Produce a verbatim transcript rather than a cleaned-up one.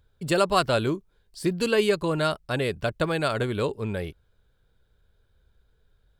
ఈ జలపాతాలు సిద్దులయ్య కోన అనే దట్టమైన అడవిలో ఉన్నాయి.